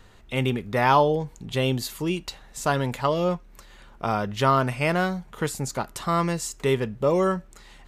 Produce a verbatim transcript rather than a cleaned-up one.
Andy McDowell, James Fleet, Simon Kello, uh, John Hanna, Kristen Scott Thomas, David Bower,